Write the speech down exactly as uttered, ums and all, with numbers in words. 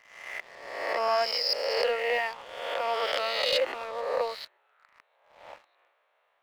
Молодец, поздравляю. Робот, отвечай на мой вопрос.